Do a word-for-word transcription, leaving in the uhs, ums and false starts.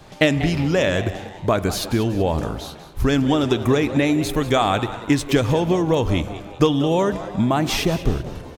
and be led by the still waters. Friend, one of the great names for God is Jehovah Rohi, the Lord my shepherd.